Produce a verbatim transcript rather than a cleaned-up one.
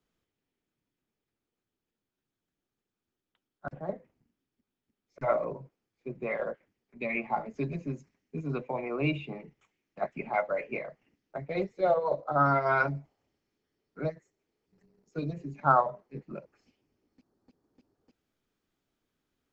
Okay, so so there, there you have it. So this is this is a formulation that you have right here. Okay, so uh, let's. So this is how it looks.